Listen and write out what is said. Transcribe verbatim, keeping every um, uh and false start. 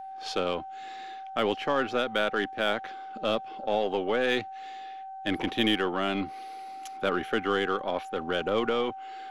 So I will charge that battery pack up all the way and continue to run that refrigerator off the Red Odo